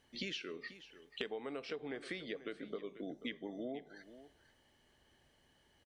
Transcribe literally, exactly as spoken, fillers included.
διοικήσεως και επομένως έχουν φύγει από το επίπεδο του Υπουργού